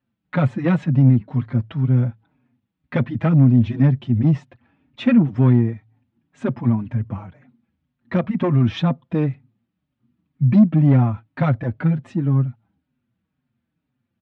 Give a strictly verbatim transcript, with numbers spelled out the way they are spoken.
Ca să iasă din încurcătură, capitanul inginer chimist ceru voie să pună o întrebare. Capitolul șapte. Biblia, Cartea Cărților,